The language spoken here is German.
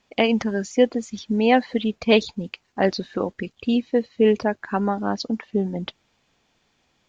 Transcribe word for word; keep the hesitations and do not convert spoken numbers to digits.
Er interessierte sich mehr für die Technik, also für Objektive, Filter, Kameras und Filmentwicklung.